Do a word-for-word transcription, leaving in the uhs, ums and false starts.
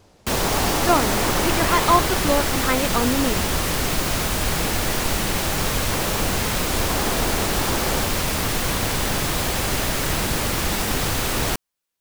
Dawn, pick your hat off the floor and hang it on the mirror.